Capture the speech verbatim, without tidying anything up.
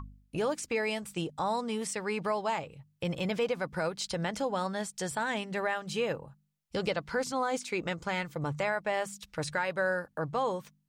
You'll experience the all-new Cerebral Way, an innovative approach to mental wellness designed around you. You'll get a personalized treatment plan from a therapist, prescriber, or both